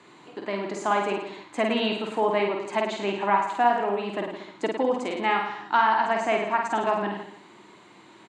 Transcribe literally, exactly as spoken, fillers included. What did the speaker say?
that they were deciding to leave before they were potentially harassed further or even deported. Now, uh, as I say, the Pakistan government